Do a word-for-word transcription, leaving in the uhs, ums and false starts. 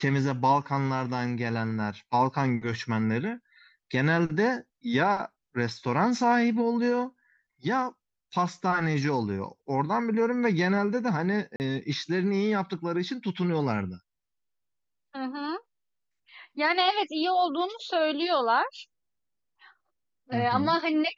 ülkemize Balkanlardan gelenler, Balkan göçmenleri genelde ya restoran sahibi oluyor ya pastaneci oluyor. Oradan biliyorum ve genelde de hani e, işlerini iyi yaptıkları için tutunuyorlardı. Hı hı. Yani evet iyi olduğunu söylüyorlar. Hı Ee, hı. ama hani ne